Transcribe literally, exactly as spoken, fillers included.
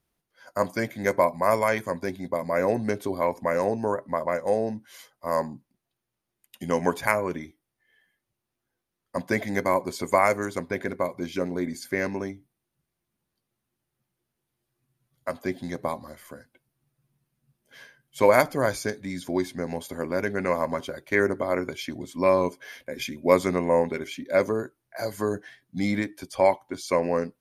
I'm thinking about my life. I'm thinking about my own mental health, my own, my, my own, um, you know, mortality. I'm thinking about the survivors. I'm thinking about this young lady's family. I'm thinking about my friend. So after I sent these voice memos to her, letting her know how much I cared about her, that she was loved, that she wasn't alone, that if she ever, ever needed to talk to someone,